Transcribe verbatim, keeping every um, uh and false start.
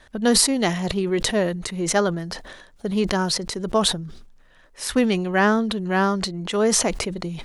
But no sooner had he returned to his element than he darted to the bottom, swimming round and round in joyous activity